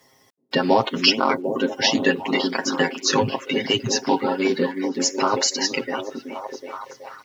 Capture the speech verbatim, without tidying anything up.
Der Mordanschlag wurde verschiedentlich als Reaktion auf die Regensburger Rede des Papstes gewertet.